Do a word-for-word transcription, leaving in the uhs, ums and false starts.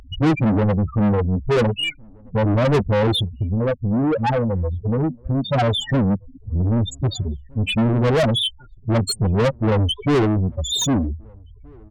Speaking of the criminal report, the laboratories have developed new elements of great tensile strength and elasticity, which nevertheless lets the rock rose through with the sea.